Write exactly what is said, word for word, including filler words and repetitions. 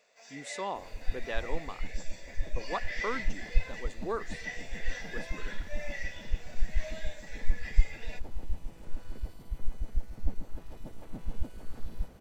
You saw the dead Omai, but what heard you that was worse? Whispered Anna.